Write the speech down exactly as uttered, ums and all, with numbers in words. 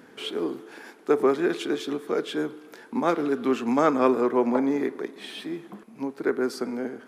Și îl tăvărește și îl face marele dușman al României. Păi și nu trebuie să ne